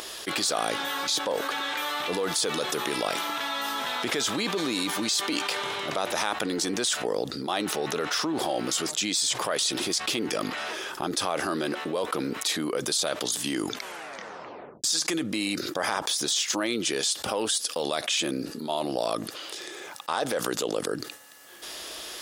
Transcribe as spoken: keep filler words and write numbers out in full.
because I spoke. The Lord said, let there be light. Because we believe, we speak about the happenings in this world, mindful that our true home is with Jesus Christ and his kingdom. I'm Todd Herman. Welcome to A Disciple's View. This is going to be perhaps the strangest post-election monologue I've ever delivered.